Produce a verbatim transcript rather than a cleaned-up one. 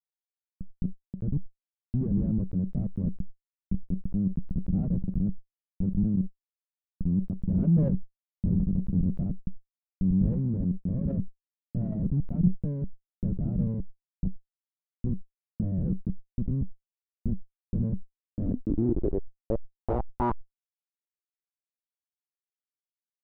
Qui abbiamo contattato a abbiamo contattato lei ancora intanto pagare